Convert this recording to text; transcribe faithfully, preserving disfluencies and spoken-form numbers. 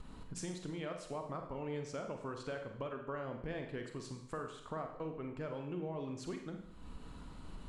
It seems to me I'd swap my pony and saddle for a stack of buttered brown pancakes with some first crop open kettle New Orleans sweetening.